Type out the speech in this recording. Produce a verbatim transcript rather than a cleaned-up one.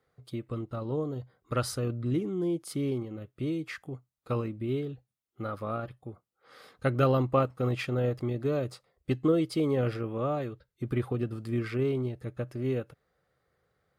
Такие панталоны бросают длинные тени на печку, колыбель, на Варьку. Когда лампадка начинает мигать, пятно и тени оживают и приходят в движение, как ответ.